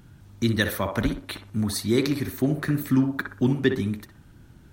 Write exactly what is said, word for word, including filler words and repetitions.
In der Fabrik muss jeglicher Funkenflug unbedingt